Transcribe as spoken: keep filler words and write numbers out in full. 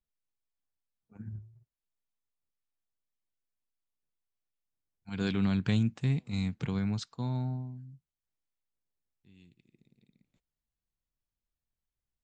Bueno, número del uno al veinte, eh, probemos con eh,